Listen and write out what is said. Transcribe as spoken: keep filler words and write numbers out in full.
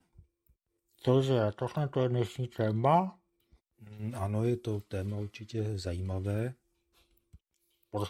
Cože, tohle to je dnešní téma? Ano, je to téma určitě zajímavé. Proč